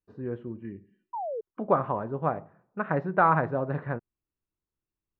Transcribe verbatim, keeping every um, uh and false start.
四月数据，不管好还是坏，那还是大家还是要再看。